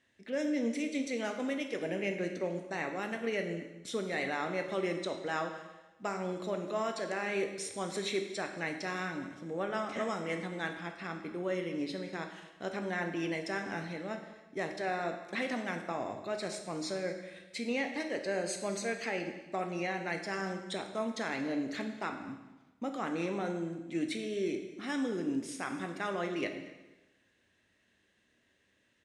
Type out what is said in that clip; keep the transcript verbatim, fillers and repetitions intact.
อีกเรื่องหนึ่งที่จริงๆแล้วก็ไม่ได้เกี่ยวกับนักเรียนโดยตรงแต่ว่านักเรียนส่วนใหญ่แล้วเนี่ยพอเรียนจบแล้วบางคนก็จะได้สปอนเซอร์ชิพจากนายจ้างสมมุติว่าระหว่างเรียนทำงานพาร์ทไทม์ไปด้วยอะไรอย่างงี้ใช่ไหมคะเราทำงานดีนายจ้างอ่ะเห็นว่าอยากจะให้ทำงานต่อก็จะสปอนเซอร์ทีนี้ถ้าเกิดจะสปอนเซอร์ใครตอนนี้นายจ้างจะต้องจ่ายเงินขั้นต่ำเมื่อก่อนนี้มันอยู่ที่ ห้าหมื่นสามพันเก้าร้อย เหรียญ